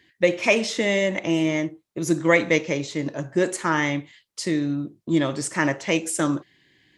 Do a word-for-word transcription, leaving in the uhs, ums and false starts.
vacation, and it was a great vacation, a good time to, you know, just kind of take some